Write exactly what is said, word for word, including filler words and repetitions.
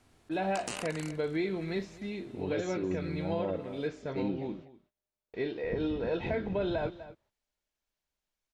قبلها كان امبابي وميسي وميسي وغالبا كان نيمار ونيمار لسه في موجود. ال- ال- الحقبة اللي قبلها